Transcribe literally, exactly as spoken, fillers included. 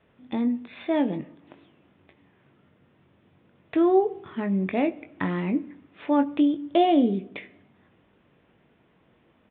and seven. Two hundred and forty-eight.